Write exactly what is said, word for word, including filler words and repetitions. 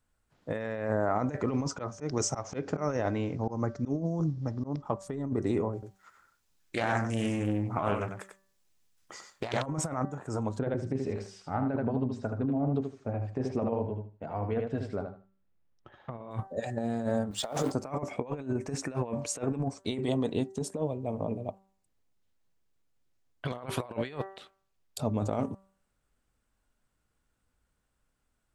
آه عندك ايلون ماسك على فكره، بس على فكره يعني هو مجنون مجنون حرفيا بالاي اي. يعني هقول لك، يعني هو مثلا عندك زي ما قلت لك سبيس اكس، عندك برضه بيستخدمه عنده في في تسلا برضه، يعني عربيات تسلا. اه. آه مش عارف انت تعرف حوار التسلا هو بيستخدمه في ايه، بيعمل ايه التسلا ولا ولا لا؟ انا اعرف العربيات. طب ما تعرف.